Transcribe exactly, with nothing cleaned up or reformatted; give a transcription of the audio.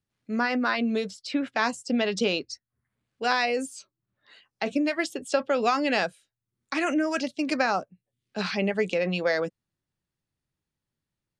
My mind moves too fast to meditate. Lies. I can never sit still for long enough. I don't know what to think about. Ugh, I never get anywhere with